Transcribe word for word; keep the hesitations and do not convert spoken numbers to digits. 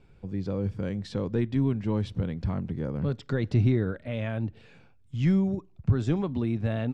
all these other things. So they do enjoy spending time together. Well, it's great to hear. And you presumably then